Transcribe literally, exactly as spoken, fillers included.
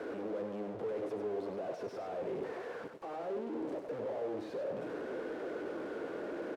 when you break the rules of that society. I have always said